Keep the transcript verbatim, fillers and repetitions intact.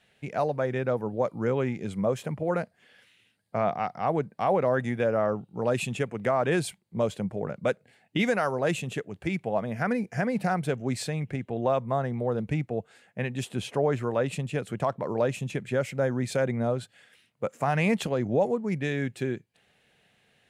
elevated over what really is most important. Uh, I, I would I would argue that our relationship with God is most important, but even our relationship with people. I mean, how many how many times have we seen people love money more than people, and it just destroys relationships? We talked about relationships yesterday, resetting those. But financially, what would we do to